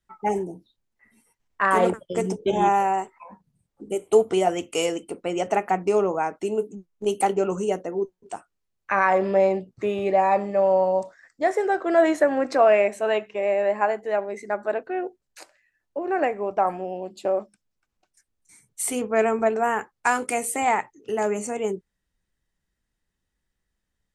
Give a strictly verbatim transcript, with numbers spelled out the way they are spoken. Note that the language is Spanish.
Ay, que tú estás de estúpida, de que, de que pediatra cardióloga, a ti ni, ni cardiología te gusta. Ay, mentira, no. Yo siento que uno dice mucho eso de que deja de estudiar medicina, pero que uno le gusta mucho. Sí, pero en verdad, aunque sea, la hubiese orientado